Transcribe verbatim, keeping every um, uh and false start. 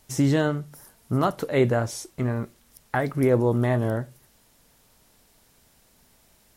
decision not to aid us in an agreeable manner